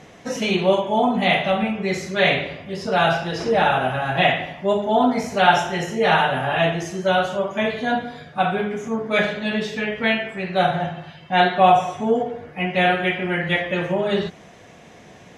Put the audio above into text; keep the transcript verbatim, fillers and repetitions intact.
सी वो कौन है कमिंग दिस वे, इस रास्ते से आ रहा है, वो कौन इस रास्ते से आ रहा है। This is also question, a beautiful questionnaire statement with the help of who, interrogative adjective who is